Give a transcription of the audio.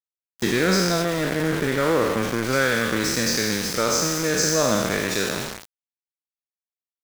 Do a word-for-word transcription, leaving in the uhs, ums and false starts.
Серьезные намерения прямых переговоров между Израилем и палестинской администрацией является главным приоритетом.